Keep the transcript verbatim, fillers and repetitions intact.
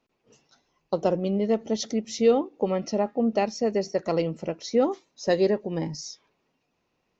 El termini de prescripció començarà a comptar-se des que la infracció s'haguera comès.